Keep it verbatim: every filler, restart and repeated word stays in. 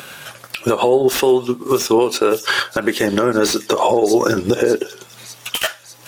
The hole filled with water and became known as the hole in the head.